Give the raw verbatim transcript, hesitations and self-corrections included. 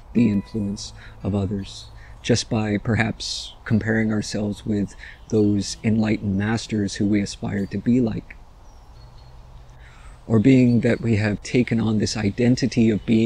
the influence of others, just by perhaps comparing ourselves with those enlightened masters who we aspire to be like. Or being that we have taken on this identity of being